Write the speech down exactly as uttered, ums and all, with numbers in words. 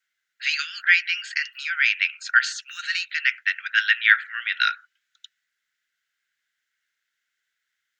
The old ratings and new ratings are smoothly connected with a linear formula.